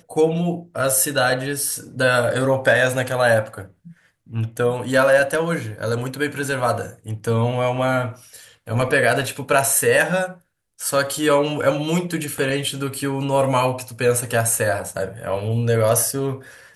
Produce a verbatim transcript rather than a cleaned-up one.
como as cidades da, europeias naquela época. Então, e ela é até hoje, ela é muito bem preservada. Então é uma, é uma pegada tipo pra serra, só que é, um, é muito diferente do que o normal que tu pensa que é a serra, sabe? É um negócio.